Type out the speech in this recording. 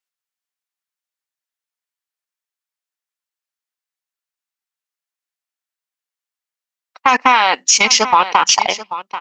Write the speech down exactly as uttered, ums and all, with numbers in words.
看看秦始皇长啥样。